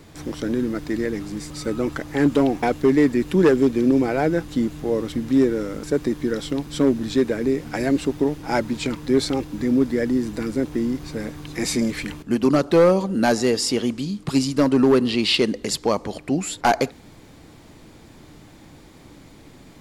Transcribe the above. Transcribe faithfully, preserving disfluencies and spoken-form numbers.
Fonctionner, le matériel existe. C'est donc un don appelé de tous les vœux de nos malades qui, pour subir cette épuration, sont obligés d'aller à Yamoussoukro, à Abidjan. deux centres d'hémodialyse dans un pays, c'est insignifiant. Le donateur, Nazer Seribi, président de l'O N G Chaîne Espoir pour tous, a